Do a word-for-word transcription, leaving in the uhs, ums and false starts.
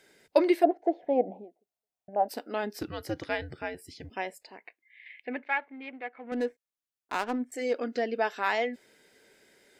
Um die fünfzig Reden hielt sie neunzehnhundertneunzehn und neunzehnhundertdreiunddreißig im Reichstag. Damit warten neben der Kommunisten Arendsee und der Liberalen